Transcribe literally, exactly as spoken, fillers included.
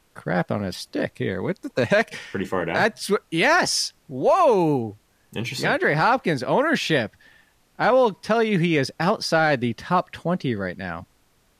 crap on a stick here. What the heck? Pretty far down. That's what, yes. Whoa. Interesting. DeAndre Hopkins ownership. I will tell you he is outside the top twenty right now.